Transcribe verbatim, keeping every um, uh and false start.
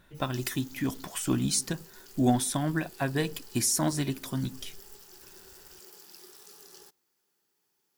par l'écriture pour soliste ou ensemble avec et sans électronique.